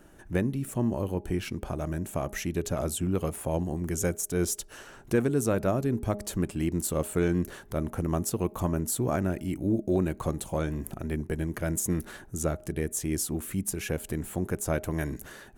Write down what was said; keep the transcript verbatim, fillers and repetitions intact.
Wenn die vom Europäischen Parlament verabschiedete Asylreform umgesetzt ist, der Wille sei da, den Pakt mit Leben zu erfüllen, dann könne man zurückkommen zu einer E U ohne Kontrollen an den Binnengrenzen, sagte der C S U-Vizechef den Funke-Zeitungen.